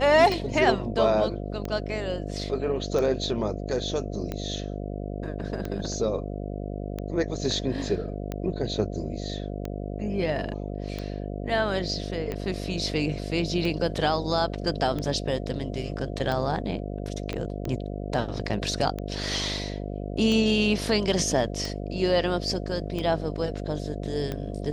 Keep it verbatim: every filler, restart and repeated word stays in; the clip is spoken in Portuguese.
É, é um tão bom como qualquer outro. Para ver um restaurante chamado Caixote de Lixo. E só, como é que vocês se conheceram? No Caixote de Lixo. Yeah. Não, mas foi, foi fixe, foi, foi giro encontrá-lo lá, porque não estávamos à espera também de encontrá-lo lá, né? Porque eu estava cá em Portugal. E foi engraçado. E eu era uma pessoa que eu admirava bué por causa de, de